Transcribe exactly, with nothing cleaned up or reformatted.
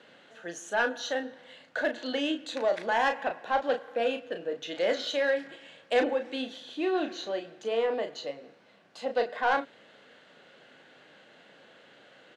presumption could lead to a lack of public faith in the judiciary and would be hugely damaging to the com-